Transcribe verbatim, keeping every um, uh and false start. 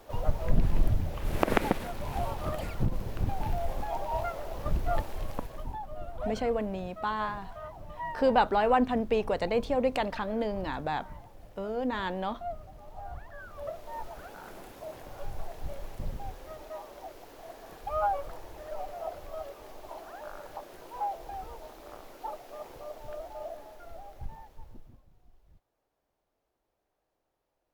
ไม่ใช่วันนี้ป้าคือแบบร้อยวันพันปีกว่าจะได้เที่ยวด้วยกันครั้งหนึ่งอ่ะแบบเออนานเนาะ